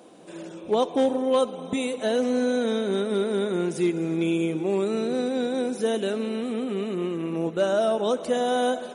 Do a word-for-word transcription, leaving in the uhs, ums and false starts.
وقل رب أنزلني منزلا مباركا